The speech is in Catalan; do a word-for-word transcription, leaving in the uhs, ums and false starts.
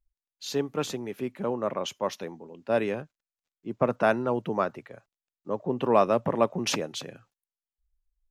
sempre significa una resposta involuntària i, per tant, automàtica, no controlada per la consciència.